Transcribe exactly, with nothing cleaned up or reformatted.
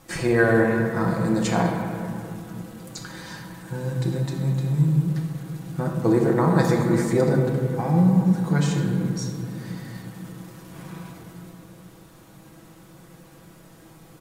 here uh, in the chat. Uh, believe it or not, I think we fielded all the questions.